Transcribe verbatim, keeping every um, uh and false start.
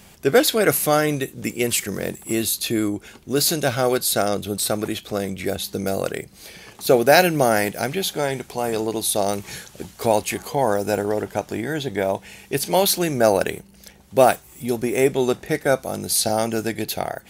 The best way to find the instrument is to listen to how it sounds when somebody's playing just the melody. So with that in mind, I'm just going to play a little song called Chikora that I wrote a couple of years ago. It's mostly melody, but you'll be able to pick up on the sound of the guitar.